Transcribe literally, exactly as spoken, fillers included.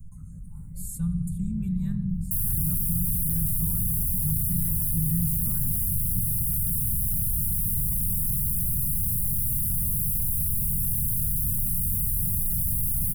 Some three million stylophones were sold, mostly as children's toys.